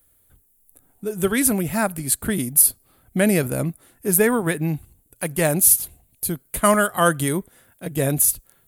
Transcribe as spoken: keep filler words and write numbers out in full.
The, the reason we have these creeds, many of them, is they were written against, to counter-argue against